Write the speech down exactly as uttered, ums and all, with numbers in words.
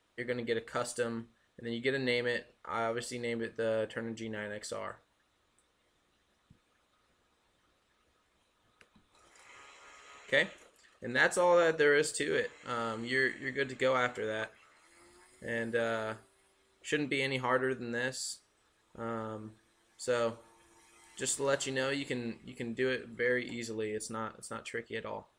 you're going to get a custom, and then you get to name it. I obviously named it the Turner G nine X R. Okay, and that's all that there is to it. Um, you're you're good to go after that, and uh, shouldn't be any harder than this. Um, so just to let you know, you can you can do it very easily. It's not it's not tricky at all.